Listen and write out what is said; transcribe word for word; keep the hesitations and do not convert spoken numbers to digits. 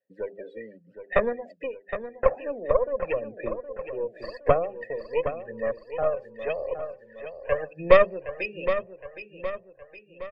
And there must be, and there must be a lot of young people who have started in their past jobs and have never been, never been, never been.